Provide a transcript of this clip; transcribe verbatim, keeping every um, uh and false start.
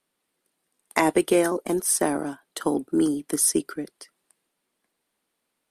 Abigail and Sara told me the secret.